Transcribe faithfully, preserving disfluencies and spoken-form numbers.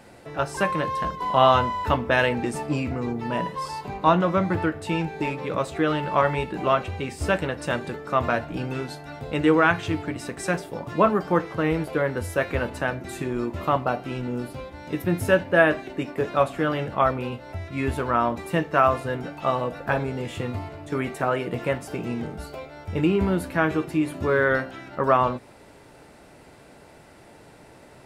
a second attempt on combating this emu menace. On November thirteenth, the Australian Army launched a second attempt to combat the emus, and they were actually pretty successful. One report claims during the second attempt to combat the emus, it's been said that the Australian Army used around ten thousand of ammunition to retaliate against the emus. And the emus' casualties were around